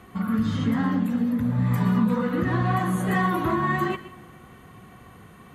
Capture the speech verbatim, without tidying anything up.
Прощаю, боль расставания.